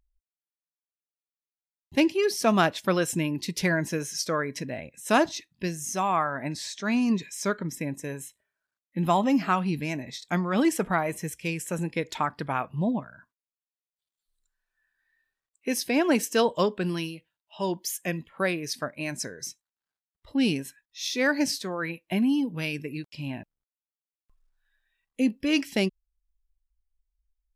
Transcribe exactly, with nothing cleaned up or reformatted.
Thank you so much for listening to Terrence's story today. Such bizarre and strange circumstances involving how he vanished. I'm really surprised his case doesn't get talked about more. His family still openly hopes and prays for answers. Please share his story any way that you can. A big thank